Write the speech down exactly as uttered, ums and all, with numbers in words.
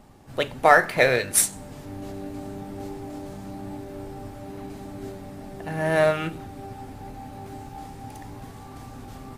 like barcodes. Um,